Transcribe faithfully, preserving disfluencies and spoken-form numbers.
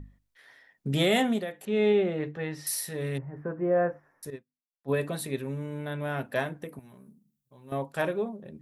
Bien, mira que pues eh, estos días eh, pude conseguir una nueva vacante, como un nuevo cargo.